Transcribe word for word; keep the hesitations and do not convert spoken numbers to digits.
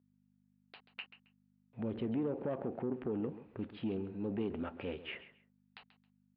Boche biro kwako kor polo to chieng' nobed makech.